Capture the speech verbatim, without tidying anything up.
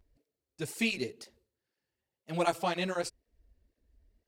defeated. And what I find interesting